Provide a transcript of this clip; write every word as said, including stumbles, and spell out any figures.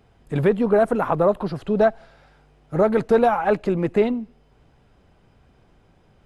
الفيديو جراف اللي حضراتكم شفتوه ده، الراجل طلع قال كلمتين